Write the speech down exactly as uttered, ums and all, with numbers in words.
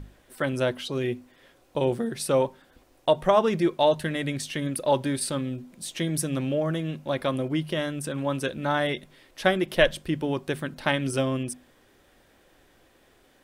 friends actually over, so I'll probably do alternating streams. I'll do some streams in the morning, like on the weekends, and ones at night, trying to catch people with different time zones.